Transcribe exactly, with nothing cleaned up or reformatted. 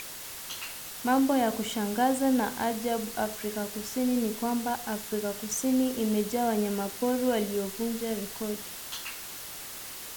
Mambo ya kushangaza na ajabu Afrika Kusini ni kwamba Afrika Kusini imejaa wanyamapori waliovunja rekodi.